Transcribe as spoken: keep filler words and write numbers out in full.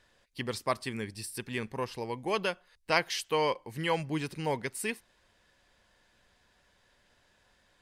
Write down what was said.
киберспортивных дисциплин прошлого года, так что в нем будет много цифр.